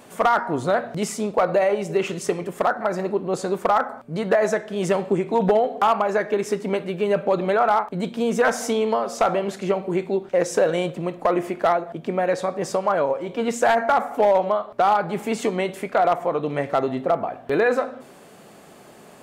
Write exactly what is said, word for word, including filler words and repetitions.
fracos, né? De cinco a dez deixa de ser muito fraco, mas ainda continua sendo fraco. De dez a quinze é um currículo bom, há mais aquele sentimento de que ainda pode melhorar. E de quinze acima, sabemos que já é um currículo excelente, muito qualificado e que merece uma atenção maior. E que, de certa forma, tá, dificilmente ficará fora do mercado de trabalho. Beleza?